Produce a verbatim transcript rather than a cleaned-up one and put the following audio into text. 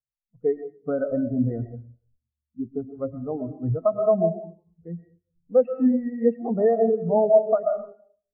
ok? Para a Nintendo D S. E eu penso que vai fazer download, mas já está a fazer download, ok? Mas se as puderem, vão ao website